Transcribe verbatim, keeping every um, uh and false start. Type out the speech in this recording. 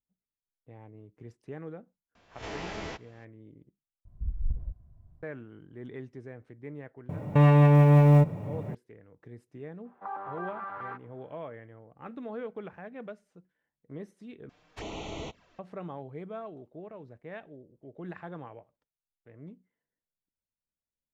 يعني كريستيانو ده حرفيا يعني مثال للالتزام في الدنيا كلها. هو كريستيانو كريستيانو هو يعني هو اه يعني هو عنده موهبة وكل حاجة، بس ميسي طفرة موهبة وكورة وذكاء و- وكل حاجة مع بعض. فاهمني؟